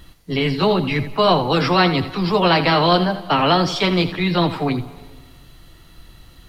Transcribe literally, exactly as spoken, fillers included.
Les eaux du port rejoignent toujours la Garonne par l'ancienne écluse enfouie.